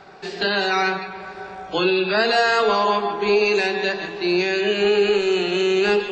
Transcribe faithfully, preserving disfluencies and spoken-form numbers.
الساعة قل بلى وربي لتأتينكم